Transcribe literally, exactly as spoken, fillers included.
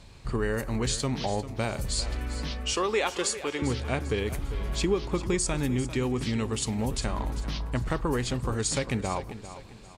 career and wished them all the best. Shortly after splitting with Epic, she would quickly sign a new deal with Universal Motown in preparation for her second album.